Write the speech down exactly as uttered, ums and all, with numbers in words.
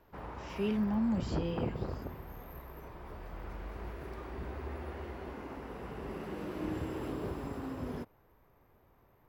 фильм о музеях